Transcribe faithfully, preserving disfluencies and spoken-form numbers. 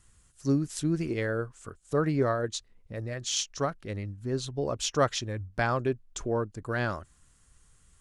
flew through the air for thirty yards and then struck an invisible obstruction and bounded toward the ground.